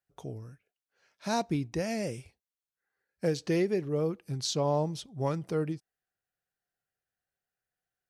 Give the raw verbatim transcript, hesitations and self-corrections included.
chord. Happy day. As David wrote in Psalms one thirty-three,